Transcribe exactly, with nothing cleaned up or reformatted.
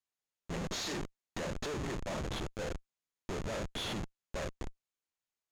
是讲这句话的时候，我要去到